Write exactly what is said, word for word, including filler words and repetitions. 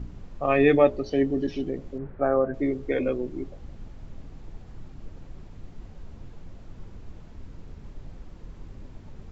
हाँ ये बात तो सही बोली तूने, एकदम प्रायोरिटी उनकी अलग होगी।